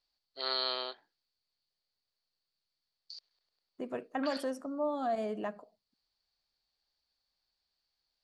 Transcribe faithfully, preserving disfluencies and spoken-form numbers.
Mm, Sí, porque almuerzo es como eh, la, co-